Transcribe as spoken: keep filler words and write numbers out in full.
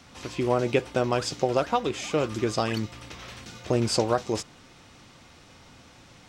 if you want to get them, I suppose. I probably should, because I am playing so reckless.